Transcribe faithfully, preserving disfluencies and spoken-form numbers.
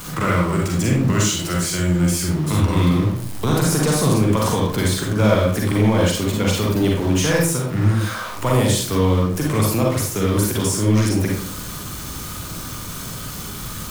правило, в этот день больше так себя не насилуют. Mm-hmm. Вот это, кстати, осознанный подход. То есть, когда ты понимаешь, что у тебя что-то не получается, mm-hmm. понять, что ты просто-напросто выстроил свою жизнь так.